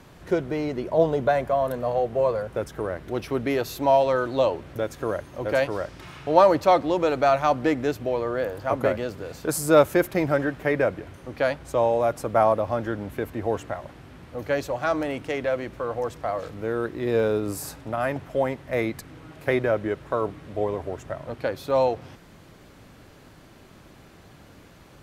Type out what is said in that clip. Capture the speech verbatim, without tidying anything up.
could be the only bank on in the whole boiler. That's correct. Which would be a smaller load. That's correct. Okay. That's correct. Well, why don't we talk a little bit about how big this boiler is? How okay. big is this? This is a fifteen hundred K W. Okay. So that's about one hundred fifty horsepower. Okay, so how many K W per horsepower? There is nine point eight K W per boiler horsepower. Okay, so